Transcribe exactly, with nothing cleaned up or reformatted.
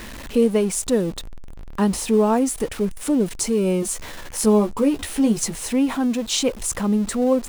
Here they stood, and through eyes that were full of tears, saw a great fleet of three hundred ships coming toward